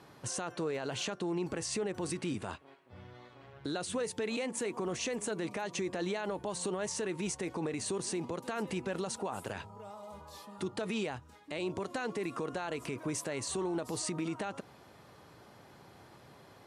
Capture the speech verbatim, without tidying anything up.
Satoe ha lasciato un'impressione positiva. La sua esperienza e conoscenza del calcio italiano possono essere viste come risorse importanti per la squadra. Tuttavia, è importante ricordare che questa è solo una possibilità